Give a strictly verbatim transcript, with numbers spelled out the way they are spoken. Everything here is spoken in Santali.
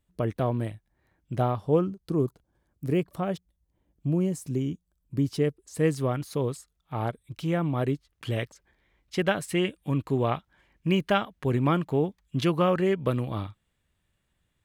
ᱯᱟᱞᱴᱟᱣ ᱢᱮ ᱫᱟ ᱦᱳᱞ ᱛᱨᱩᱛᱷ ᱵᱨᱮᱠᱯᱷᱟᱥᱴ ᱢᱩᱭᱮᱥᱞᱤ, ᱵᱤᱪᱮᱯᱷ ᱥᱮᱡᱣᱟᱱ ᱥᱚᱥ ᱟᱨ ᱠᱮᱭᱟ ᱢᱟᱹᱨᱤᱪ ᱯᱷᱞᱮᱠᱥ ᱪᱮᱫᱟᱜ ᱥᱮ ᱩᱝᱠᱩᱣᱟᱜ ᱱᱤᱛᱟᱜ ᱯᱚᱨᱤᱢᱟᱱ ᱠᱚ ᱡᱚᱜᱟᱣ ᱨᱮ ᱵᱟᱹᱱᱩᱜᱼᱟ ᱾